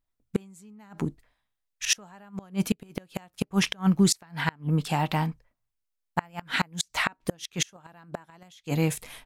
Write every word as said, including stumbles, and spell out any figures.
بنزین نبود. شوهرم وانتی پیدا کرد که پشت آن گوسفند حمل می‌کردند. مریم هنوز تب داشت که شوهرم بغلش گرفت